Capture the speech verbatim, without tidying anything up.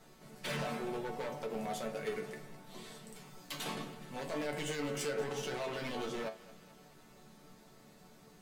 Tämä kuuluuko kohta, kun mä saan irti. Muutamia kysymyksiä, kurssihallinnollisia.